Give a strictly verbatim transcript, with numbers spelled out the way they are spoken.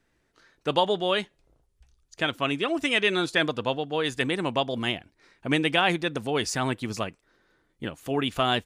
The Bubble Boy, it's kind of funny. The only thing I didn't understand about the Bubble Boy is they made him a bubble man. I mean, the guy who did the voice sounded like he was like, you know, forty-five,